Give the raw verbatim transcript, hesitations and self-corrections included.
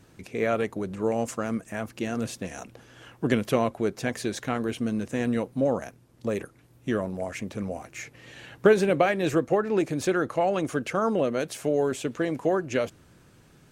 chaotic withdrawal from Afghanistan. We're going to talk with Texas Congressman Nathaniel Moran later here on Washington Watch. President Biden is reportedly considering calling for term limits for Supreme Court justices.